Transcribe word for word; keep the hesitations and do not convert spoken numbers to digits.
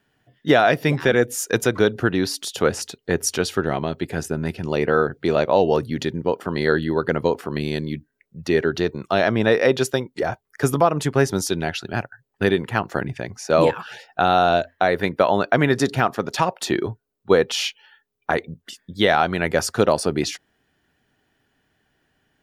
Yeah, I think yeah. that it's it's a good produced twist. It's just for drama because then they can later be like, oh, well, you didn't vote for me or you were going to vote for me and you did or didn't. I, I mean, I, I just think, yeah, because the bottom two placements didn't actually matter. They didn't count for anything. So yeah. uh, I think the only, I mean, it did count for the top two, which I, yeah, I mean, I guess could also be